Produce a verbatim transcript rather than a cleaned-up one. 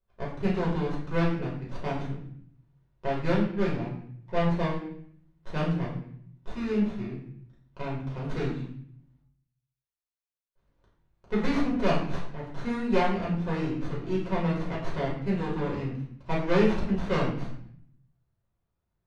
of pivotal breakdown expansion by Yan Ruiwan, Guangzhou, Qiantan, T N T, and Tangshui. The recent deaths of two young employees of e-commerce upstart Pinduoduo Incorporated have raised concerns